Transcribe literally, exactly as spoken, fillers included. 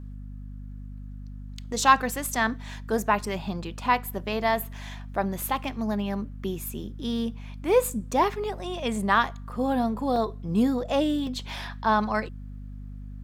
The chakra system goes back to the Hindu text, the Vedas, from the second millennium B C E. This definitely is not quote-unquote new age um, or